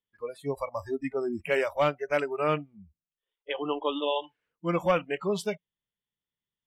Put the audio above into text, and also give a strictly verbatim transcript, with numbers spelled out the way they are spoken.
el Colegio Farmacéutico de Vizcaya. Juan, ¿qué tal, Egunon? Egunon, Koldo. Bueno, Juan, me consta